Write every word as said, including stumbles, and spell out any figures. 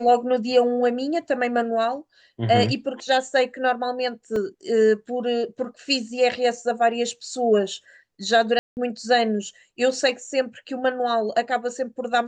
logo no dia um a minha, também manual, uh, Uhum. e porque já sei que normalmente, uh, por, uh, porque fiz I R S a várias pessoas já durante muitos anos, eu sei que sempre que o manual acaba sempre por dar